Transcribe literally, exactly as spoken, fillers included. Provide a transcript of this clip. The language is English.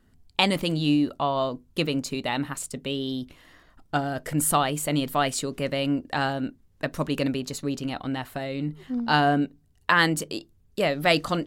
Anything you are giving to them has to be uh, concise. Any advice you're giving, um, they're probably going to be just reading it on their phone. Mm. Um, and, yeah, very con-